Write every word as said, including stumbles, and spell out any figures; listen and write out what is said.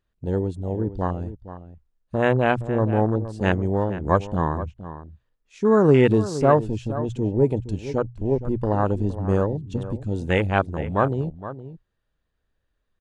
There was no reply, and after a moment Samuel rushed on. "Surely it is selfish of Mister Wiggins to shut poor people out of his mill just because they have no money."